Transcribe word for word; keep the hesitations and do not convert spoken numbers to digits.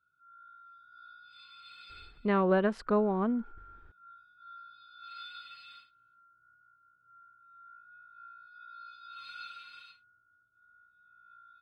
Now let us go on.